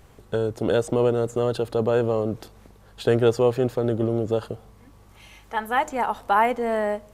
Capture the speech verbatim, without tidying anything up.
äh, zum ersten Mal bei der Nationalmannschaft dabei war und ich denke, das war auf jeden Fall eine gelungene Sache. Dann seid ihr auch beide